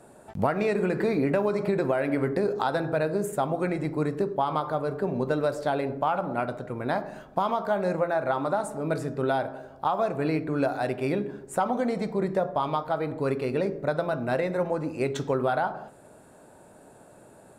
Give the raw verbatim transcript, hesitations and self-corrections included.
வன்னியர்களுக்கு இடஒதுக்கீடு வழங்கிவிட்டு அதன் பிறகு சமூக நீதி குறித்து பாமகவிற்கு முதல்வர் ஸ்டாலின் பாடம் நடத்தட்டும் என பாமக நிறுவனர் ராமதாஸ் விமர்சித்துள்ளார். அவர் வெளியிட்டுள்ள அறிக்கையில் சமூக நீதி குறித்த பாமகவின் கோரிக்கைகளை பிரதமர் நரேந்திர மோடி ஏற்றுக்கொள்வாரா?